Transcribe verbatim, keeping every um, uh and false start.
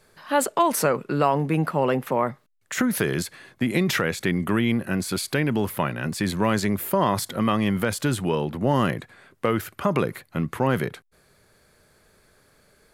has also long been calling for. Truth is, the interest in green and sustainable finance is rising fast among investors worldwide, both public and private.